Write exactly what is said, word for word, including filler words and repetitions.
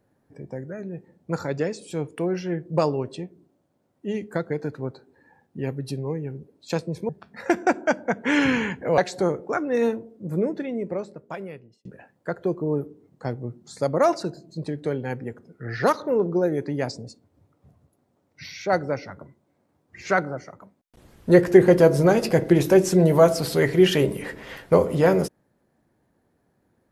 и так далее, находясь все в той же болоте. И как этот вот «я водяной», я... сейчас не смог. Так что главное внутренне просто понять для себя. Как только вы как бы собрался этот интеллектуальный объект, жахнула в голове эта ясность, шаг за шагом, шаг за шагом. Некоторые хотят знать, как перестать сомневаться в своих решениях. Но я на